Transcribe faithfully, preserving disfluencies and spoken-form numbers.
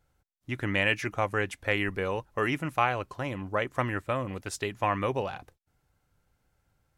You can manage your coverage, pay your bill, or even file a claim right from your phone with the State Farm mobile app.